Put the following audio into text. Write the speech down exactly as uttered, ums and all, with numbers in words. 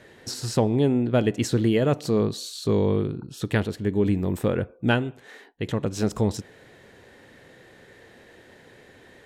säsongen väldigt isolerat så, så, så kanske jag skulle gå Lindholm före. Men det är klart att det känns konstigt.